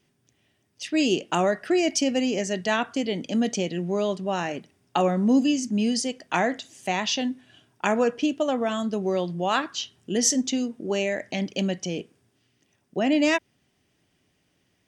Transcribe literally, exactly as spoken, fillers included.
Three, our creativity is adopted and imitated worldwide. Our movies, music, art, fashion are what people around the world watch, listen to, wear, and imitate. When in Africa,